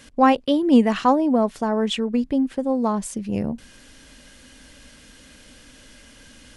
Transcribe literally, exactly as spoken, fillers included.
Why, Amy, the Halliwell flowers are weeping for the loss of you.